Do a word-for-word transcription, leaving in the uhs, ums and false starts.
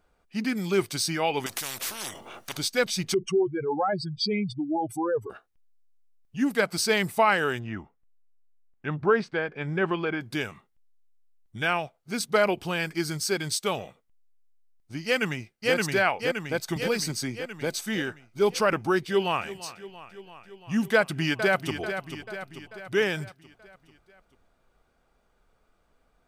He didn't live to see all of it come true, but the steps he took toward that horizon changed the world forever. You've got the same fire in you. Embrace that and never let it dim. Now, this battle plan isn't set in stone. The enemy, that's enemy, doubt, enemy, that's complacency, enemy, that's fear. Enemy, They'll try to break your lines. You've got to be adaptable. Bend.